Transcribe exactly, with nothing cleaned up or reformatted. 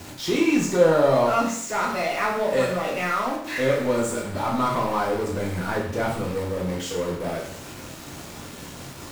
Cheese girl. Oh, stop it. I want it, one right now. It was, I'm not gonna lie, it was banging. I definitely want to make sure that